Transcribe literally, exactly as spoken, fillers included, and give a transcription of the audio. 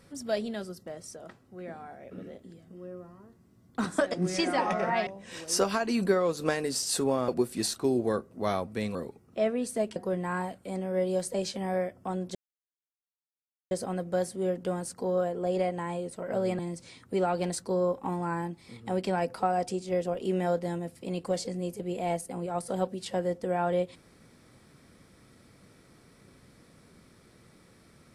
But he knows what's best, so we're all right with it. Yeah, we're on. She's all right. So how do you girls manage to uh, with your schoolwork while being road? Every second we're not in a radio station or on just on the bus. We were doing school at late at night or early in the mornings. We log into school online, mm-hmm. and we can like call our teachers or email them if any questions need to be asked. And we also help each other throughout it.